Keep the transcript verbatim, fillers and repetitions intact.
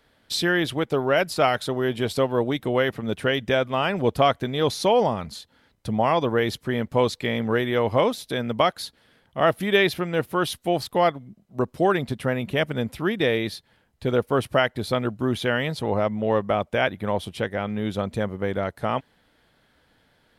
series with the Red Sox, so we're just over a week away from the trade deadline. We'll talk to Neil Solondz tomorrow, the Rays pre- and post-game radio host, and the Bucks are a few days from their first full squad reporting to training camp, and then three days to their first practice under Bruce Arians, so we'll have more about that. You can also check out news on Tampa Bay dot com.